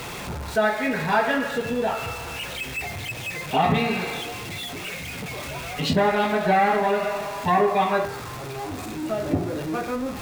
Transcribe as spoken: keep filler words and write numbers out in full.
साकिन हाजन सतूरा अभी Ishraq Ahmad jar और फारूक अहमद